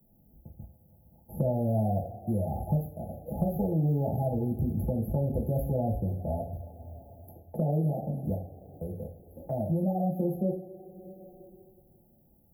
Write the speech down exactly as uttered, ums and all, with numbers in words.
So, uh, yeah, hopefully we won't have a repeat in twenty twenty, but guess what I think, Bob? Probably happened. Yeah, there you go. All right. You're not on Facebook?